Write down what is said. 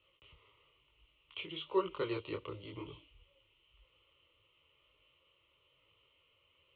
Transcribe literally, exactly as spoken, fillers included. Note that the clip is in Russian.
Через сколько лет я погибну?